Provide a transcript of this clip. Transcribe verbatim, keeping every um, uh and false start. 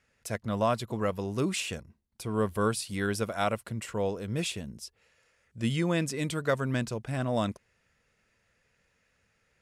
technological revolution to reverse years of out-of-control emissions. The U N's Intergovernmental Panel on